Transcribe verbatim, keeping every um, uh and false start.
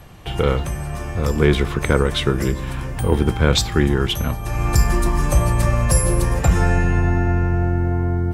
Uh, uh, laser for cataract surgery over the past three years now.